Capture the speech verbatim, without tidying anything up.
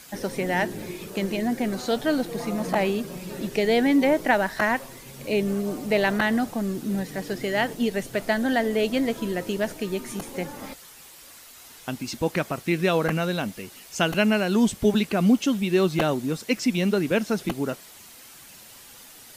la sociedad, que entiendan que nosotros los pusimos ahí y que deben de trabajar en, de la mano con nuestra sociedad y respetando las leyes legislativas que ya existen. Anticipó que a partir de ahora en adelante saldrán a la luz pública muchos videos y audios exhibiendo a diversas figuras